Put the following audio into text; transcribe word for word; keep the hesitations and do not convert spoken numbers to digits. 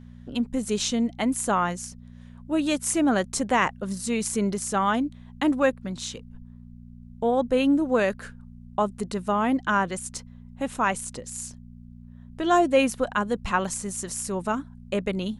in position and size, were yet similar to that of Zeus in design and workmanship, all being the work of the divine artist Hephaestus. Below these were other palaces of silver, ebony,